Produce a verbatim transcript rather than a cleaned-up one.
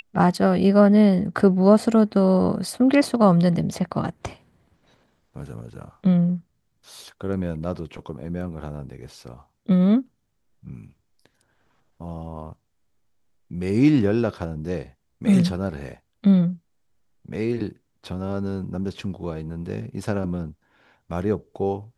맞아. 이거는 그 무엇으로도 숨길 수가 없는 냄새일 것 같아. 맞아, 맞아. 음, 그러면 나도 조금 애매한 걸 하나 내겠어. 음, 음. 어, 매일 연락하는데 매일 음, 전화를 해. 음, 매일 전화하는 남자친구가 있는데 이 사람은 말이 없고